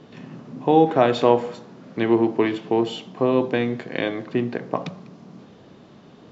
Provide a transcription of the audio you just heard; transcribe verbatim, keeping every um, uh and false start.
Hong Kah South Neighbourhood Police Post Pearl Bank and CleanTech Park